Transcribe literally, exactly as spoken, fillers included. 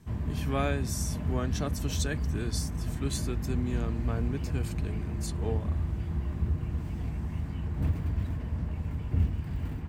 Ich weiß, wo ein Schatz versteckt ist, flüsterte mir mein Mithäftling ins Ohr.